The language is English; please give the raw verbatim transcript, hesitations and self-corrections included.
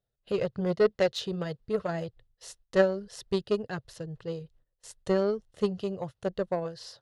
He admitted that she might be right, still speaking absently, still thinking of the divorce.